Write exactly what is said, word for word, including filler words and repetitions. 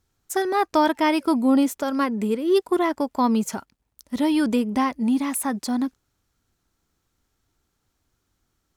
असलमा तरकारीको गुणस्तरमा धेरै कुराको कमी छ, र यो देख्दा निराशाजनक